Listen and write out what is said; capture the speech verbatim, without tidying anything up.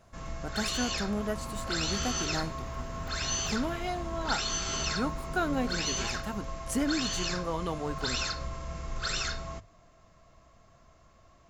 私は友達として呼びたくないとか、この辺はよく考えてみてください。多分全部自分が思い込む。